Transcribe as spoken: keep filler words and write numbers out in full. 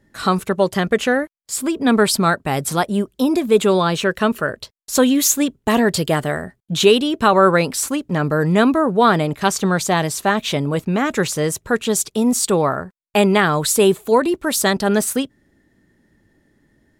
Comfortable temperature? Sleep Number smart beds let you individualize your comfort, so you sleep better together. J D Power ranks Sleep Number number one in customer satisfaction with mattresses purchased in-store. And now save forty percent on the Sleep